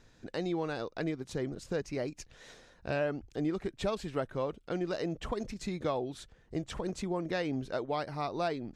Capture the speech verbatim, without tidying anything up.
anyone else, any other team. That's thirty-eight. Um, and you look at Chelsea's record, only letting twenty-two goals in twenty-one games at White Hart Lane.